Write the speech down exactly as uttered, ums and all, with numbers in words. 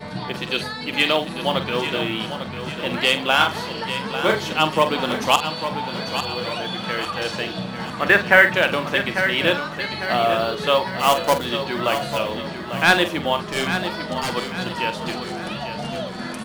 If you just if you don't want to go the in-game labs, which I'm probably going to try. I'm probably going to try maybe character thing. On this character, I don't think it's needed, uh, so I'll probably just do like so. And if you want to, I would suggest you.